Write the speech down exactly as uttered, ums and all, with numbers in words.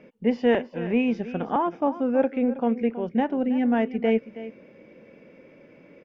Dizze wize fan ôfalferwurking komt lykwols net oerien mei it idee fan de Klimaatakkoarden.